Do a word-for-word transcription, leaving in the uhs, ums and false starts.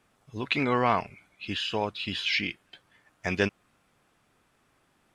Looking around, he sought his sheep, and then